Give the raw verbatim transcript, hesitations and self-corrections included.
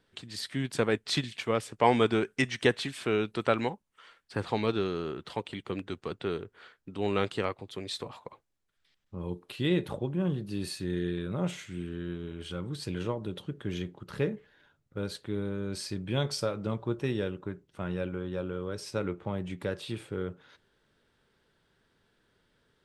qui discutent, ça va être chill, tu vois. C'est pas en mode euh, éducatif euh, totalement. Ça va être en mode euh, tranquille comme deux potes, euh, dont l'un qui raconte son histoire, quoi. Ok, trop bien l'idée. C'est, non, je suis, j'avoue, c'est le genre de truc que j'écouterais parce que c'est bien que ça. D'un côté, il y a le, cô- enfin, il y a le, il y a le, ouais, c'est ça, le point éducatif. euh,